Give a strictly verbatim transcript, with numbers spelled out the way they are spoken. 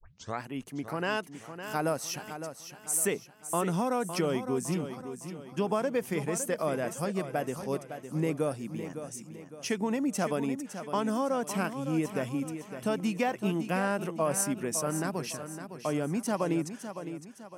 تحریک می کند خلاص شوید. سه. آنها را جایگزین کنید. دوباره به فهرست عادتهای بد خود نگاهی بیندازید. چگونه می توانید آنها را تغییر دهید تا دیگر اینقدر آسیب رسان نباشند؟ آیا می توانید